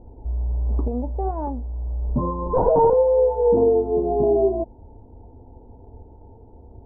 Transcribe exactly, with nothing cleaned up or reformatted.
Sing a song.